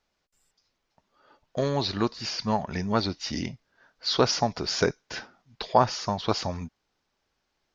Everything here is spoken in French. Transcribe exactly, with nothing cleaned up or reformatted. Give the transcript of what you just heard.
onze lotissement Les Noisetiers, soixante-sept, trois cent soixante-dix